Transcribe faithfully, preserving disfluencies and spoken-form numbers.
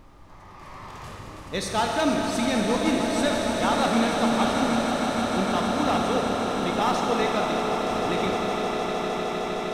इस कार्यक्रम में सीएम योगी ने सिर्फ ग्यारह मिनट का भाषण दिया। उनका पूरा जोर विकास को लेकर दिया, लेकिन